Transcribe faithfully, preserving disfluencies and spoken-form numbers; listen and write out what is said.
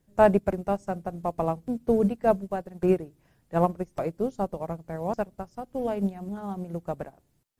di perlintasan tanpa palang pintu di Kabupaten Kediri. Dalam peristiwa itu, satu orang tewas serta satu lainnya mengalami luka berat.